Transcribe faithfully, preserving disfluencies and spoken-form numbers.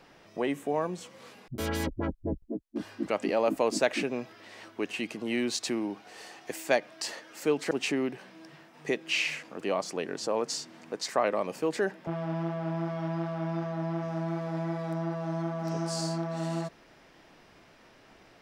waveforms. We've got the L F O section, which you can use to affect filter amplitude, pitch, or the oscillator. So let's let's try it on the filter. Let's